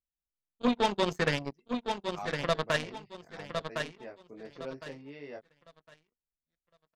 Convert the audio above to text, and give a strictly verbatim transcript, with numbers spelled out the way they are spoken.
फूल कौन कौन से रहेंगे? फूल कौन कौन से रहेंगे? थोड़ा बताइए, कौन कौन से रहेंगे? थोड़ा बताइए, आपको नेचुरल चाहिए या